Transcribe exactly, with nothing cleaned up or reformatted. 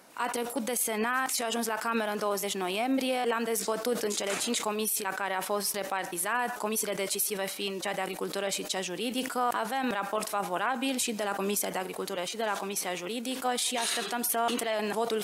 A trecut de Senat și a ajuns la Cameră în douăzeci noiembrie. L-am dezbătut în cele cinci comisii la care a fost repartizat, comisiile decisive fiind cea de agricultură și cea juridică. Avem raport favorabil și de la Comisia de Agricultură și de la Comisia Juridică și așteptăm să intre în votul